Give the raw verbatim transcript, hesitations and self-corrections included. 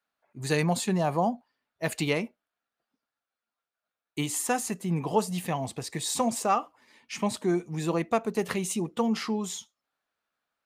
Vous avez mentionné avant F D A et ça, c'était une grosse différence parce que sans ça, je pense que vous aurez pas peut-être réussi autant de choses